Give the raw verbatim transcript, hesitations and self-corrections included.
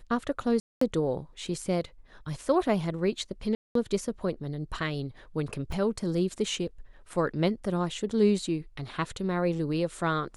After closing the door, she said, "I thought I had reached the pinnacle of disappointment and pain when compelled to leave the ship, for it meant that I should lose you and have to marry Louis of France.